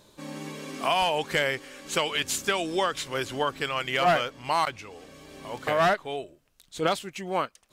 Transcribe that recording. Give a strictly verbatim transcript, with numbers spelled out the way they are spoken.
Oh, okay. So it still works, but it's working on the right. other module. Okay, all right. Cool. So that's what you want.